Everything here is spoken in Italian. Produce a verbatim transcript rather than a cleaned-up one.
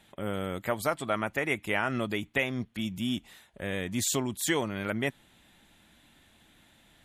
eh, causato da materie che hanno dei tempi di eh, dissoluzione nell'ambiente.